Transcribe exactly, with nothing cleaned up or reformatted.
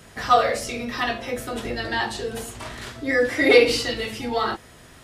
colors, so you can kind of pick something that matches your creation if you want.